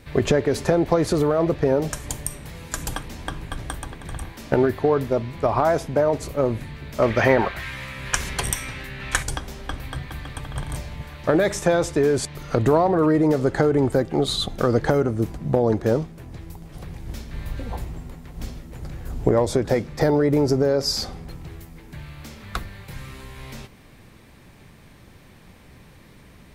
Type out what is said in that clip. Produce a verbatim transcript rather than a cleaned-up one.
We check his ten places around the pin and record the, the highest bounce of, of the hammer. Our next test is a durometer reading of the coating thickness, or the coat of the bowling pin. We also take ten readings of this.